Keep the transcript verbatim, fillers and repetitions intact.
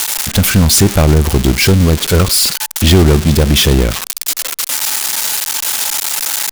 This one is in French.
fut influencé par l'œuvre de John Whitehurst, géologue du Derbyshire.